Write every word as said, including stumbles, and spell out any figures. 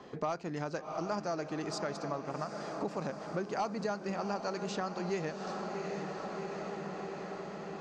पाक है, लिहाजा अल्लाह ताला के लिए इसका इस्तेमाल करना कुफ्र है। बल्कि आप भी जानते हैं अल्लाह ताला की शान तो ये है